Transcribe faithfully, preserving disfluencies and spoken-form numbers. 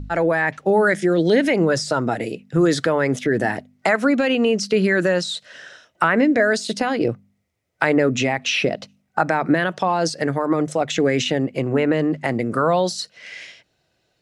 out of whack, or if you're living with somebody who is going through that. Everybody needs to hear this. I'm embarrassed to tell you, I know jack shit about menopause and hormone fluctuation in women and in girls.